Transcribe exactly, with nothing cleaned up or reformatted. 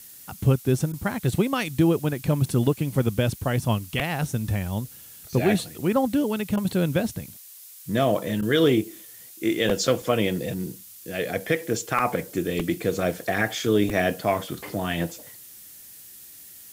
put this in practice. We might do it when it comes to looking for the best price on gas in town, but exactly. we we don't do it when it comes to investing. No, and really, and it's so funny, and, and I, I picked this topic today because I've actually had talks with clients